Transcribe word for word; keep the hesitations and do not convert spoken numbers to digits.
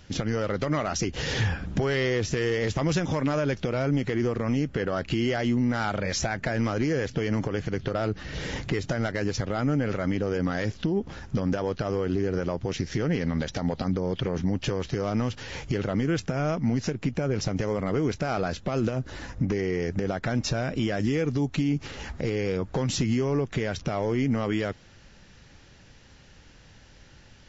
Sonido de retorno, ahora sí. Pues eh, estamos en jornada electoral, mi querido Ronnie, pero aquí hay una resaca en Madrid. Estoy en un colegio electoral que está en la calle Serrano, en el Ramiro de Maeztu, donde ha votado el líder de la oposición y en donde están votando otros muchos ciudadanos. Y el Ramiro está muy cerquita del Santiago Bernabéu, está a la espalda de, de la cancha. Y ayer Duki eh, consiguió lo que hasta hoy no había